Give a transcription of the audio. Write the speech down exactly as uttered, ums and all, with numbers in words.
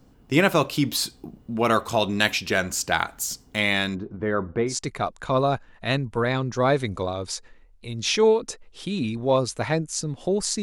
The N F L keeps what are called next-gen stats, and they're based... Stick-up collar and brown driving gloves. In short, he was the handsome horsey